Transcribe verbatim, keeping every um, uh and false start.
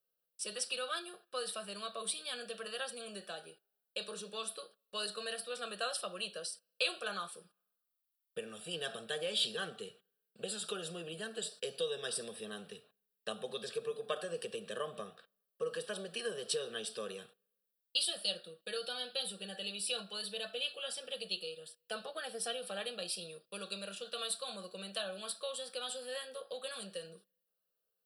Se tes que ir ao baño, podes facer unha pausiña e non te perderás ningún detalle. E, por suposto, podes comer as túas lambetadas favoritas. É un planazo. Pero no cine a pantalla é xigante. Ves as cores moi brillantes e todo é máis emocionante. Tampouco tes que preocuparte de que te interrompan, porque estás metido de cheo na historia. Iso é certo, pero eu tamén penso que na televisión podes ver a película sempre que ti queiras. Tampouco é necesario falar en baixiño, polo que me resulta máis cómodo comentar algunhas cousas que van sucedendo ou que non entendo.